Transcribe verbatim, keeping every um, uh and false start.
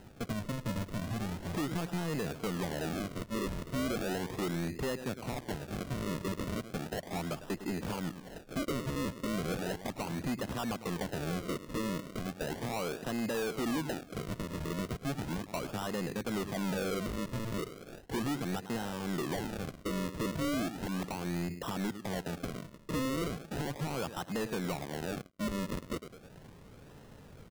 คือถ้าใช่เนี่ยส่วนใหญ่ที่จะไปลงทุนเพื่อจะครอบคลุมเป็นของความแบบติดอินคัมหรืออะไรประกันที่จะเข้ามาเป็นกระแสแต่ข้อฟันเดอร์คือรูปแบบที่ผมขอใช้ได้เนี่ยก็จะมีฟันเดอร์พื้นที่สำนักงานหรือว่าพื้นที่ทำการพาณิชย์อะไรต่างๆข้อข้อหลักๆได้ส่วนใหญ่